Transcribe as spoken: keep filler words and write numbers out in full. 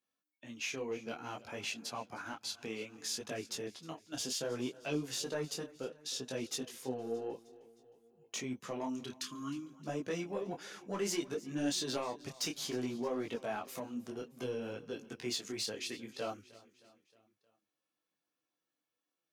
ensuring that our patients are perhaps being sedated, not necessarily over-sedated, but sedated for too prolonged a time, maybe? What, what is it that nurses are particularly worried about from the, the, the, the piece of research that you've done?